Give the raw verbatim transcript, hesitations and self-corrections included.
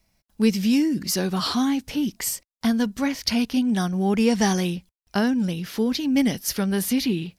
with views over high peaks and the breathtaking Nunwardia Valley, only forty minutes from the city.